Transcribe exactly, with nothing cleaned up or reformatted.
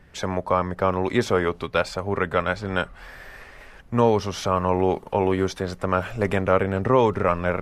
sen mukaan, mikä on ollut iso juttu tässä Hurricanesin nousussa, on ollut, ollut justiinsa tämä legendaarinen Roadrunner